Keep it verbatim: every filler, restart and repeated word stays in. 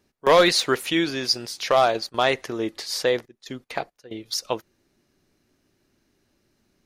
Royce refuses and strives mightily to save the two captives of